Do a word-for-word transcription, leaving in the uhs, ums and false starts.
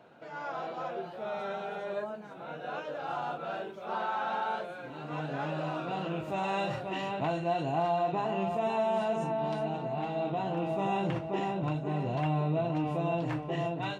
مذهب الفاز